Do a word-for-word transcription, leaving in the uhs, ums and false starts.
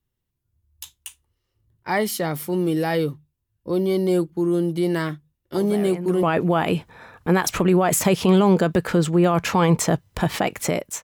Aisha Funmilayo, onye na-ekwuru ndị na onye na-ekwuru in the right way, and that's probably why it's taking longer, because we are trying to perfect it.